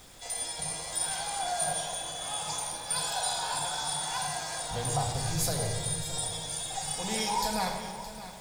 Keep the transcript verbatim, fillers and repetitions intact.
เป็นบาปเป็นพิเศษวันนี้ขนาด